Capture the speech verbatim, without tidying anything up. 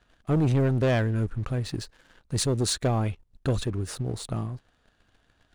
Only here and there in open places they saw the sky dotted with small stars.